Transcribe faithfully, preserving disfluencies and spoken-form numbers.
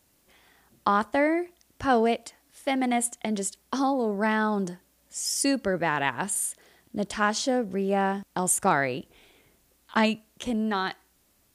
Author, poet, feminist, and just all around super badass, Natasha Ria El-Skari. I cannot